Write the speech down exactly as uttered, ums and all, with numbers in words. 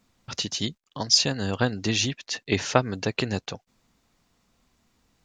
Néfertiti, ancienne reine d'Égypte et femme d'Akhénaton.